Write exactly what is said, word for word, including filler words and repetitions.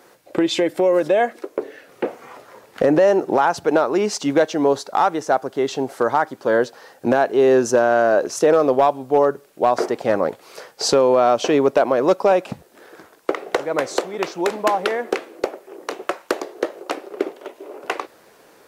Pretty straightforward there. And then last but not least, you've got your most obvious application for hockey players, and that is uh, standing on the wobble board while stick handling. So uh, I'll show you what that might look like. I've got my Swedish wooden ball here.